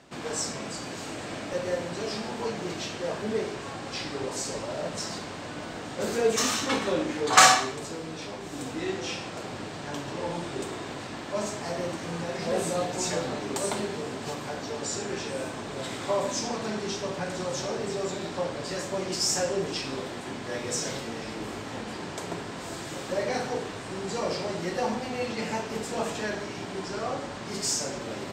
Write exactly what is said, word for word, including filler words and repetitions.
بس درجه شما با یک دهم کیلو ساعت ولی درجه شما کاری شد مثلا نشان یک پنجاه و دو باز عدد این نمیشه تا پنجاه و سه بشه کافت شما تا یک تا پنجاه و چهار اجازه کافت نشید از با یک صدم کیلو درگه سکنه درگه خب اینجا شما یه دهم انرژی حد اطلاف کردی اینجا یک صدم